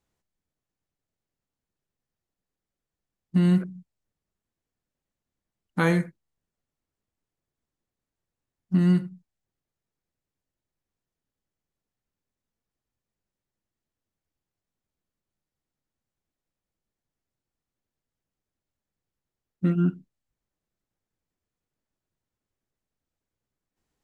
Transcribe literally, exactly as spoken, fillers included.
مم. ايوه. مم. مم.